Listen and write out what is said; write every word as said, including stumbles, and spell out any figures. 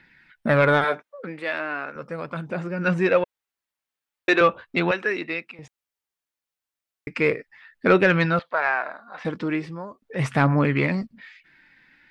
La verdad, ya no tengo tantas ganas de ir a, pero igual te diré que, que creo que al menos para hacer turismo está muy bien.